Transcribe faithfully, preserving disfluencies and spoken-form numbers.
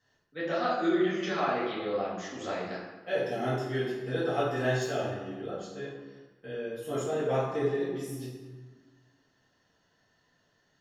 Ve daha öldürücü hâle geliyorlarmış uzayda. Evet, yani antibiyotiklere daha dirençli hâle geliyorlar. İşte, eee, sonuçta, hani, bakterilerin biz